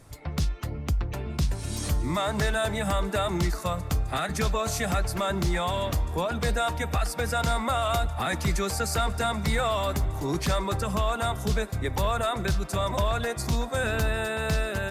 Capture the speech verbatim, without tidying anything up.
من دلم یه همدم میخواد، هر جا باشی حتما میاد. قول بدم که پس بزنم من، هرکی جست سمتم بیاد. خوکم با تو حالم خوبه، یه بارم بگو تو هم حالت خوبه.